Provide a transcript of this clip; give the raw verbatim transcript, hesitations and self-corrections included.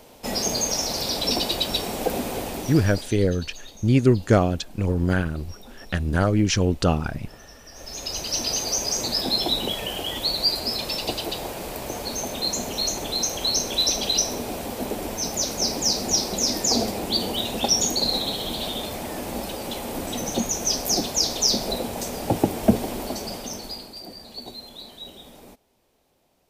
You have feared neither God nor man, and now you shall die.